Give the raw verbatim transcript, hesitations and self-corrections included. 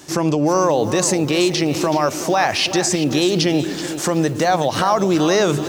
from the world, disengaging from our flesh, disengaging from the devil? How do we live